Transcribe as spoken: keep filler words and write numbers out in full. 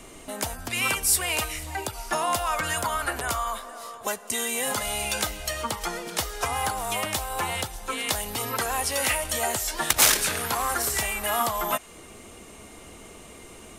And in between, oh, I really wanna know, what do you mean? Oh, when you nod your head yes, but you wanna say no.